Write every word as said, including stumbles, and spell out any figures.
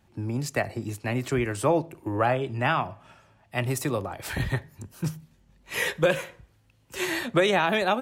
means that he is ninety-three years old right now, and he's still alive. but, but yeah, I mean, I was